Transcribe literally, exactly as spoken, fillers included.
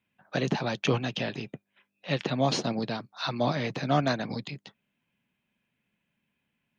ولی توجه نکردید. التماس نمودم اما اعتنا ننمودید.